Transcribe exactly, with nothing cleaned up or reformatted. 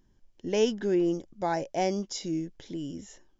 Lay green by N two, please.